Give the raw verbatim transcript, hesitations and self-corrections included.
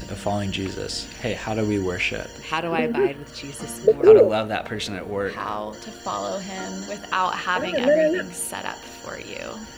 of following Jesus. Hey, how do we worship? How do I abide with Jesus more? How to love that person at work. How to follow him without having everything set up for you.